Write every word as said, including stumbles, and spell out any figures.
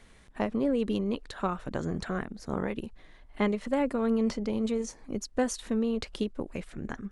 I've nearly been nicked half a dozen times already, and if they're going into dangers, it's best for me to keep away from them.